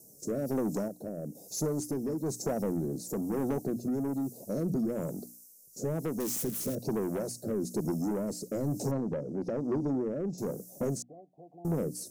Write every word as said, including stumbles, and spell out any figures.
Traveler dot com shows the latest travel news from your local community and beyond. Travel the spectacular west coast of the U S and Canada without leaving your own chair and start taking notes